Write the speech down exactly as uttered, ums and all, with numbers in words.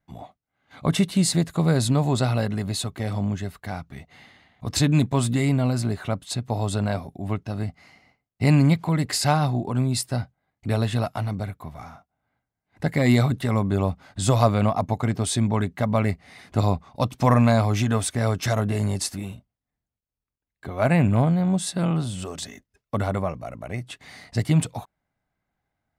Očití svědkové znovu zahlédli vysokého muže v kápi. O tři dny později nalezli chlapce pohozeného u Vltavy, jen několik sáhů od místa, kde ležela Anna Berková. Také jeho tělo bylo zohaveno a pokryto symboly kabaly toho odporného židovského čarodějnictví. Kvarino nemusel zuřit, odhadoval Barbarič, zatímco